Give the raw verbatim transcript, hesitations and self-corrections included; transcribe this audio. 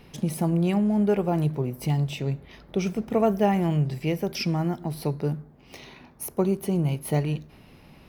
Są nieumundurowani policjanci, którzy wyprowadzają dwie zatrzymane osoby z policyjnej celi.